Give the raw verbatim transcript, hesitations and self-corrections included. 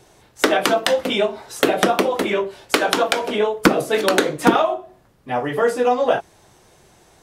Step, shuffle, heel, step, shuffle, heel, step, shuffle, heel, toe, single ring, toe. Now reverse it on the left.